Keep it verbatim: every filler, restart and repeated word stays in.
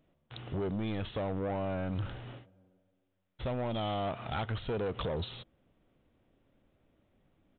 with me and someone, someone uh, I consider close.